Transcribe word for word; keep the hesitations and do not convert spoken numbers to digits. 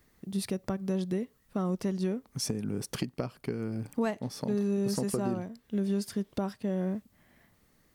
du skatepark d'H D, enfin Hôtel Dieu. C'est le street park euh, ouais, en centre, le, au centre-ville. C'est ça, ouais. Le vieux street park euh,